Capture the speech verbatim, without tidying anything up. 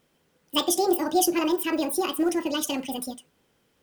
Seit Bestehen des Europäischen Parlaments haben wir uns hier als Motor für Gleichstellung präsentiert.